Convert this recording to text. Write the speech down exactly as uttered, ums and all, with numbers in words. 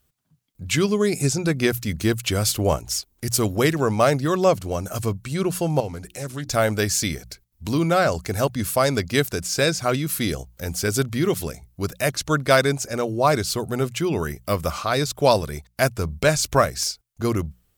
Jewelry isn't a gift you give just once. It's a way to remind your loved one of a beautiful moment every time they see it. Blue Nile can help you find the gift that says how you feel and says it beautifully, with expert guidance and a wide assortment of jewelry of the highest quality at the best price. Go to